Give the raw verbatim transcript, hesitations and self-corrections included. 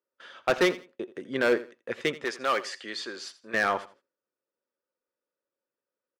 I think, you know, I think there's no excuses now